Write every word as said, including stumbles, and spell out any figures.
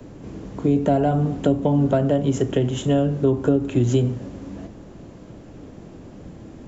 Kuih Talam Tepong Pandan is a traditional local cuisine.